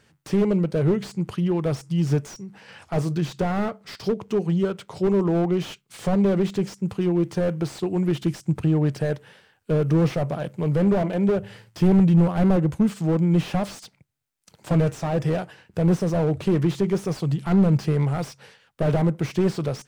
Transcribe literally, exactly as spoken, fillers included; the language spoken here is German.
Themen mit der höchsten Prio, dass die sitzen. Also dich da strukturiert, chronologisch von der wichtigsten Priorität bis zur unwichtigsten Priorität äh, durcharbeiten. Und wenn du am Ende Themen, die nur einmal geprüft wurden, nicht schaffst, von der Zeit her, dann ist das auch okay. Wichtig ist, dass du die anderen Themen hast, weil damit bestehst du das.